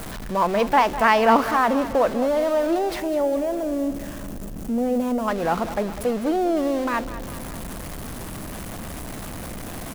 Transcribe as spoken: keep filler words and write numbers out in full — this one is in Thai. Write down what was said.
หมอไม่แปลกใจแล้วค่ะที่ปวดเมื่อยไปวิ่งเทรลเนี่ยมันเมื่อยแน่นอนอยู่แล้วค่ะไปไปวิ่งมา